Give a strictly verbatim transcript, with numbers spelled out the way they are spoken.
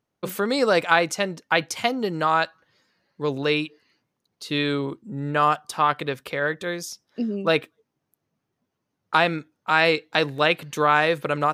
For me, like I tend, I tend to not relate to not talkative characters. Mm-hmm. Like I'm, I, I like Drive, but I'm not